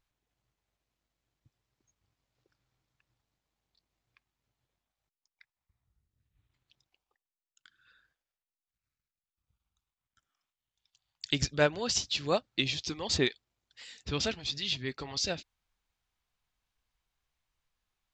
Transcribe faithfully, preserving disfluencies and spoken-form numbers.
Ex- bah moi aussi, tu vois, et justement, c'est c'est pour ça que je me suis dit, je vais commencer à